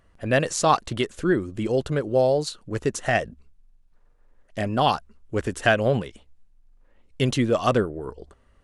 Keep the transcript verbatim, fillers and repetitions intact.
and then it sought to get through the ultimate walls with its head, and not with its head only, into the other world.